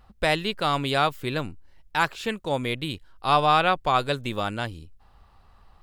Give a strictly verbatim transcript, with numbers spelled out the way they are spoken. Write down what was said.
पैह्‌ली कामयाब film action comedy आवारा पागल दीवाना ही।